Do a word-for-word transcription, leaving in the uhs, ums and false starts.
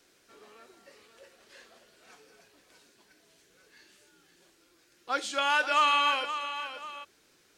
الشهادات